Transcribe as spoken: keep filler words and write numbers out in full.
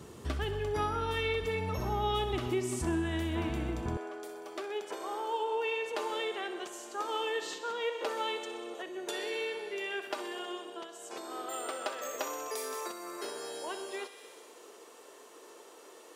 And riding on his sleigh, where it's always white and the stars shine bright, and reindeer fill the sky. Wonders